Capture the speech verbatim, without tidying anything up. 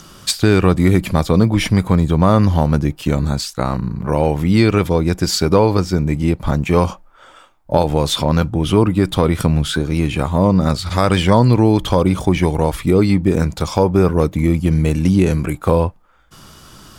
رادیو حکمتانه گوش میکنید و من حامد کیان هستم، راوی روایت صدا و زندگی پنجاه آوازخوان بزرگ تاریخ موسیقی جهان از هر ژانر و تاریخ و جغرافیایی به انتخاب رادیوی ملی امریکا